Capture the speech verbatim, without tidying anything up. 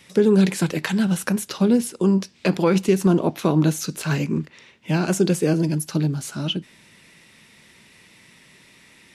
Bildung hat gesagt, er kann da was ganz Tolles und er bräuchte jetzt mal ein Opfer, um das zu zeigen. Ja, also das ist ja so eine ganz tolle Massage.